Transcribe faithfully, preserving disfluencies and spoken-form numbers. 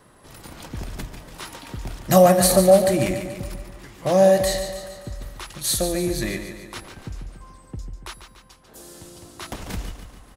No, I missed the multi! What? It's so easy.